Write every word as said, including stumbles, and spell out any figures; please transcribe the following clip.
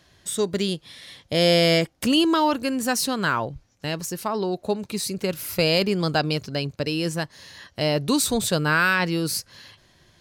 sobre é, clima organizacional. Né? Você falou como que isso interfere no andamento da empresa, é, dos funcionários.